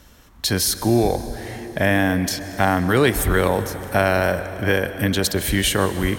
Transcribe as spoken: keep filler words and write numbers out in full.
to school. And I'm really thrilled uh, that in just a few short weeks,